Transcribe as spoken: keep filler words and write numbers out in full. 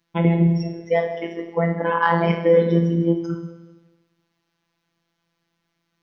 Área residencial que se encuentra al este del yacimiento.